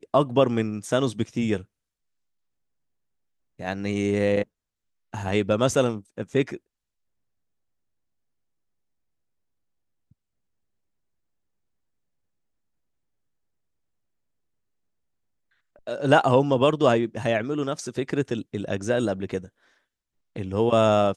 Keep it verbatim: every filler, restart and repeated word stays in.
اكبر من ثانوس بكتير. يعني هيبقى مثلا فكر. لا هم برضو هي... هيعملوا نفس فكرة ال... الاجزاء اللي قبل كده، اللي هو